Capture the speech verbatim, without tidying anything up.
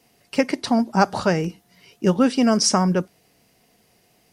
Quelque temps après, ils reviennent ensemble.